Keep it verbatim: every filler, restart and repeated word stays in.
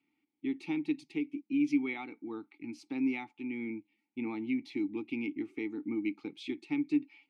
You're tempted to take the easy way out at work and spend the afternoon, you know, on YouTube looking at your favorite movie clips. You're tempted